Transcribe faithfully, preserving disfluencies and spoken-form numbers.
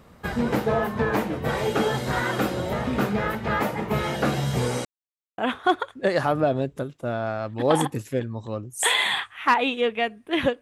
ايه يا حبيبي، عملت تالتة بوظت الفيلم خالص. حقيقي بجد.